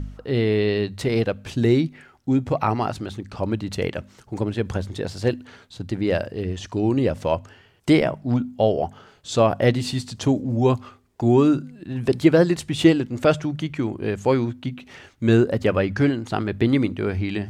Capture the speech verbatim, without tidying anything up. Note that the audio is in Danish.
øh, Teater Play ude på Amager, som er sådan en comedy-teater. Hun kommer til at præsentere sig selv, så det vil jeg øh, skåne jer for. Derudover, så er de sidste to uger gået, de har været lidt specielle. Den første uge gik jo, øh, forrige uge gik med, at jeg var i Køln sammen med Benjamin, det var hele